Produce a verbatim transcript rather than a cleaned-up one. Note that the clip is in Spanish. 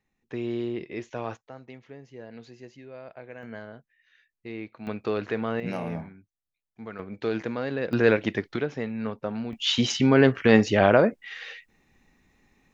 te, está bastante influenciada. No sé si has ido a, a Granada, eh, como en todo el tema No, de, no. mm, bueno, en todo el tema de la, de la arquitectura se nota muchísimo la influencia árabe.